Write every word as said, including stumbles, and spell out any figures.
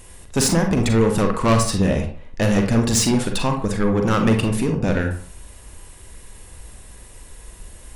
The snapping turtle felt cross today, and had come to see if a talk with her would not make him feel better.